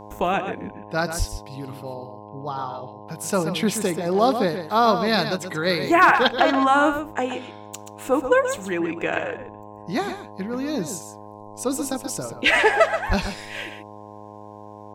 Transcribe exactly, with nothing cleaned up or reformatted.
fun. That's beautiful. Wow. That's so, that's so interesting. interesting. I love it. Oh, oh man, that's, that's great. Yeah, I love, I, folklore's really good. Yeah, it really is. So is this episode.